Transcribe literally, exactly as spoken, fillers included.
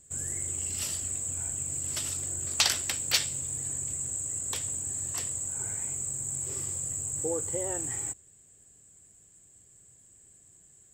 four ten.